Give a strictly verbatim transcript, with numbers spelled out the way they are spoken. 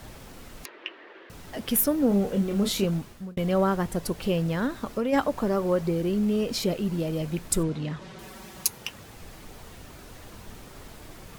Kisumu nĩ mũciĩ mũnene wa gatatũ Kenya ũrĩa ũkoragwo ndere-inĩ cia iria rĩa Victoria.